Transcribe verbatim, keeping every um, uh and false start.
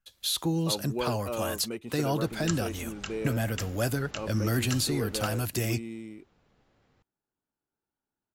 Schools and what, power plants, uh, they sure all depend on you. No matter the weather, emergency, sure or time of day.